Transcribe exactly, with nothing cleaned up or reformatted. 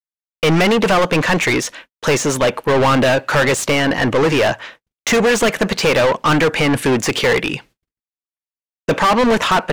In many developing countries, places like Rwanda, Kyrgyzstan, and Bolivia, tubers like the potato underpin food security. The problem with hot